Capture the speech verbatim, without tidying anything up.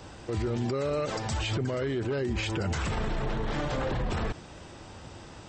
Azərbaycanda ictimai rəy işlənir.